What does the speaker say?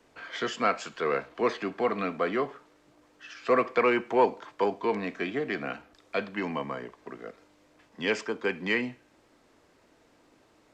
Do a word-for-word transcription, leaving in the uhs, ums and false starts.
шестнадцатого, после упорных боев, сорок второй полк полковника Елина отбил Мамаев курган. Несколько дней